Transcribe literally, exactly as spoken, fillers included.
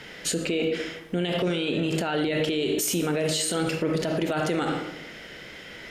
So che non è come in Italia che sì, magari ci sono anche proprietà private, ma